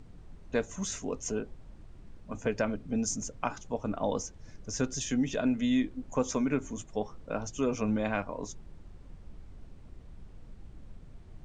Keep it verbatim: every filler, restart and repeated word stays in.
der Fußwurzel und fällt damit mindestens acht Wochen aus. Das hört sich für mich an wie kurz vor Mittelfußbruch. Äh, Hast du da schon mehr heraus?